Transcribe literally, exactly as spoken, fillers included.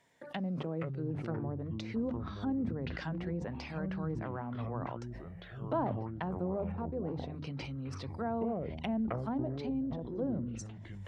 and enjoy food from more than two hundred countries and territories around the world. But as the world's population continues to grow and climate change looms,